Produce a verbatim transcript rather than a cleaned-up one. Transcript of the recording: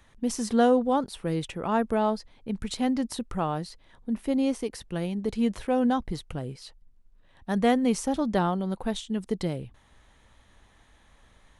Missus Lowe once raised her eyebrows in pretended surprise when Phineas explained that he had thrown up his place, and then they settled down on the question of the day.